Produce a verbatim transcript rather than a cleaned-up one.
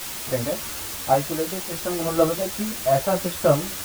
isolated system का मतलब है कि ऐसा सिस्टम